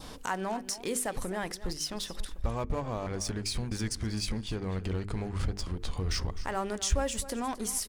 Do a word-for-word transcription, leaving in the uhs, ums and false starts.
à Nantes et sa première exposition surtout. Par rapport à la sélection des expositions qu'il y a dans la galerie, comment vous faites votre choix ? Alors notre choix justement, il se